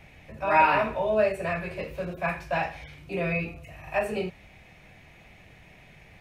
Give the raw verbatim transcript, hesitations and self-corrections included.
Right. I'm always an advocate for the fact that, you know, as an